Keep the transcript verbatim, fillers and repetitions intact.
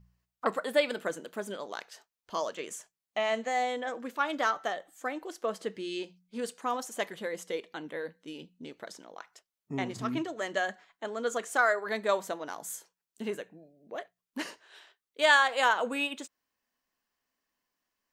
Or it's not even the president, the president-elect. Apologies. And then we find out that Frank was supposed to be, he was promised the Secretary of State under the new president-elect. Mm-hmm. And he's talking to Linda, and Linda's like, sorry, we're going to go with someone else. And he's like, what? yeah, yeah, we just